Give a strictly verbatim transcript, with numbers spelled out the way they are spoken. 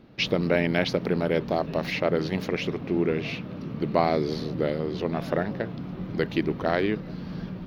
Também nesta primeira etapa a fechar as infraestruturas de base da Zona Franca, daqui do Caio,